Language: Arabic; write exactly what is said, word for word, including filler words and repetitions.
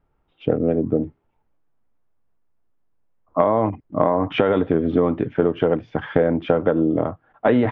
شغال الدنيا. اه اه، تشغل التلفزيون، تقفله، تشغل السخان، تشغل آه، اي